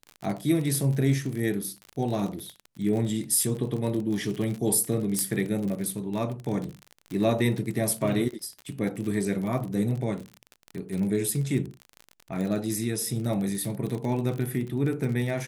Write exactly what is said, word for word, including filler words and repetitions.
Aqui onde são três chuveiros colados e onde, se eu estou tomando ducha, eu estou encostando, me esfregando na pessoa do lado, pode. E lá dentro que tem as paredes, tipo, é tudo reservado, daí não pode. Eu, eu não vejo sentido. Aí ela dizia assim, não, mas isso é um protocolo da prefeitura, também acho